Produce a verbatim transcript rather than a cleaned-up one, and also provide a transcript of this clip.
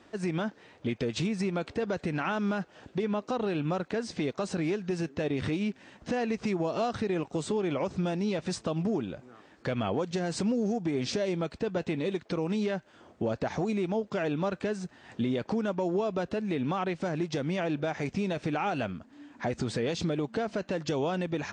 لازمة لتجهيز مكتبة عامة بمقر المركز في قصر يلدز التاريخي ثالث وآخر القصور العثمانية في اسطنبول. كما وجه سموه بإنشاء مكتبة إلكترونية وتحويل موقع المركز ليكون بوابة للمعرفة لجميع الباحثين في العالم، حيث سيشمل كافة الجوانب